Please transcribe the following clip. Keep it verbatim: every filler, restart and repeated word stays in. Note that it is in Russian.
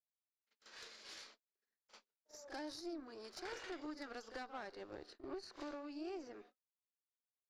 Скажи, мы не часто будем разговаривать? Мы скоро уедем.